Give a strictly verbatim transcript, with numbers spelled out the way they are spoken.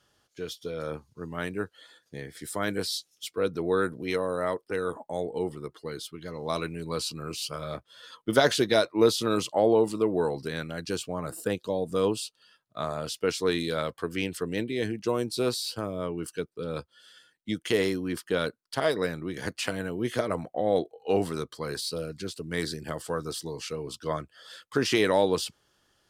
just a reminder, if you find us, spread the word. We are out there all over the place. We got a lot of new listeners. Uh, we've actually got listeners all over the world, and I just want to thank all those, uh, especially uh, Praveen from India who joins us. Uh, we've got the U K, we've got Thailand, we got China, we got them all over the place. Uh, just amazing how far this little show has gone. Appreciate all the support.